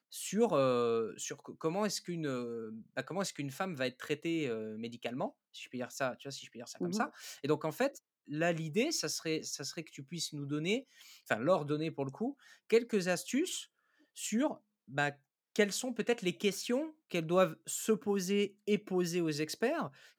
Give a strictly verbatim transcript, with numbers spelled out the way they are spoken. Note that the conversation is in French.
sur, heu, sur co comment est-ce qu'une, heu, bah, comment est-ce qu'une femme va être traitée, heu, médicalement, si je puis dire ça, tu vois? Si je puis dire ça comme Mmh mh. ça et donc en fait, là, l'idée, ça serait ça serait que tu puisses nous donner, enfin leur donner pour le coup, quelques astuces sur, bah, quelles sont peut-être les questions qu'elles doivent se poser et poser aux experts